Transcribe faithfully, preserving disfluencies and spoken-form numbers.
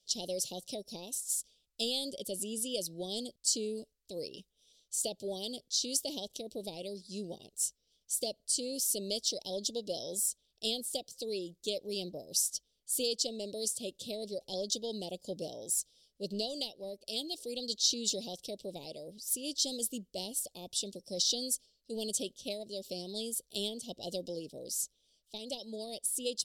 Chavez Healthcare costs, and it's as easy as one, two, three. Step one, choose the healthcare provider you want. Step two, submit your eligible bills. And step three, get reimbursed. C H M members take care of your eligible medical bills. With no network and the freedom to choose your healthcare provider, C H M is the best option for Christians who want to take care of their families and help other believers. Find out more at c h